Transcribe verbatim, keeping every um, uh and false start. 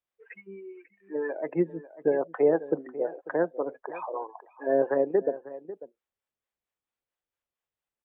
في أجهزة قياس قياس درجة الحرارة غالبا